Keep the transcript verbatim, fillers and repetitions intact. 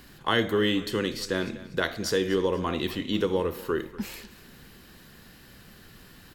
I agree to an extent that can save you a lot of money if you eat a lot of fruit.